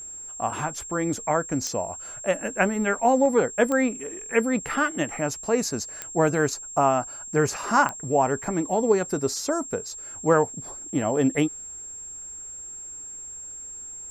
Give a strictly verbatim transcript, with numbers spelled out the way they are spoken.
Uh, Hot Springs, Arkansas. I mean, they're all over there. Every every continent has places where there's uh, there's hot water coming all the way up to the surface. Where, you know, in